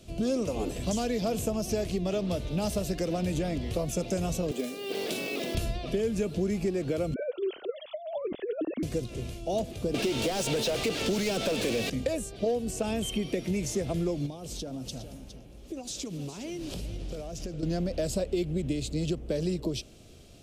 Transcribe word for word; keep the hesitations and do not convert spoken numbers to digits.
Bill दबाने। हमारी हर समस्या की मरम्मत नासा से करवाने जाएंगे तो हम सत्यानाशा हो जाएंगे। तेल जब पूरी के लिए गर्म करते ऑफ करके गैस बचा के पूरियां तलते रहते हैं। इस होम साइंस की टेक्निक से हम लोग मार्स जाना चाहते हैं। You lost your mind? पर आज तक दुनिया में ऐसा एक भी देश नहीं है जो पहले ही कोशिश